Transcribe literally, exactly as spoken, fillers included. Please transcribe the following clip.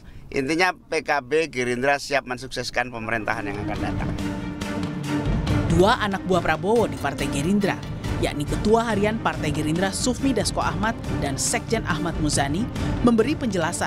Intinya P K B Gerindra siap mensukseskan pemerintahan yang akan datang. Dua anak buah Prabowo di Partai Gerindra, yakni Ketua Harian Partai Gerindra Sufmi Dasko Ahmad dan Sekjen Ahmad Muzani, memberi penjelasan